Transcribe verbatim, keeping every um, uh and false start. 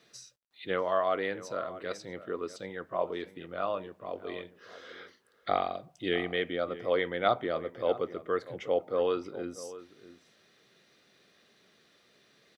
you know, our audience, uh, I'm guessing if you're listening, you're probably a female, and you're probably, uh, you know, you may be on the pill, you may not be on the pill, but the birth control pill is, is